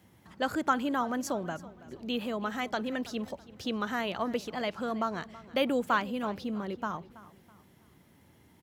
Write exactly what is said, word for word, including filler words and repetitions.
แล้วคือตอนที่น้องมันส่งแบบดีเทลมาให้ตอนที่มันพิมพ์พิมพ์มาให้อ้อมไปคิดอะไรเพิ่มบ้างอะได้ดูไฟล์ที่น้องพิมพ์มาหรือเปล่า